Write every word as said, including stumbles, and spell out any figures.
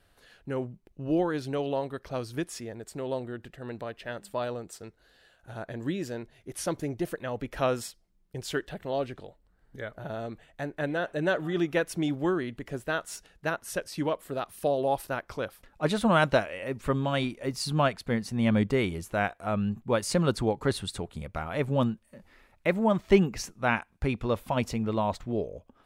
No, war is no longer Clausewitzian. It's no longer determined by chance, violence, and uh, and reason. It's something different now because insert technological. Yeah. Um. And and that and that really gets me worried, because that's that sets you up for that fall off that cliff. I just want to add that from my this is my experience in the M O D is that um well it's similar to what Chris was talking about. Everyone everyone thinks that people are fighting the last war.